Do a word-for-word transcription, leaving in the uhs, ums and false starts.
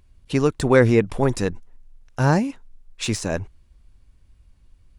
He looked to where he had pointed. "I?" she said.